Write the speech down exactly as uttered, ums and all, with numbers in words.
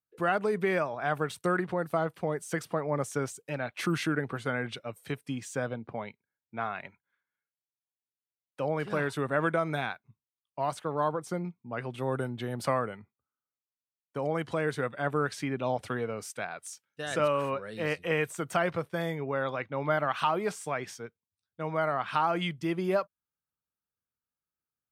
Bradley Beal averaged thirty point five points, six point one assists, and a true shooting percentage of fifty-seven point nine. The only yeah. players who have ever done that, Oscar Robertson, Michael Jordan, James Harden. The only players who have ever exceeded all three of those stats. That so it, it's the type of thing where, like, no matter how you slice it, no matter how you divvy up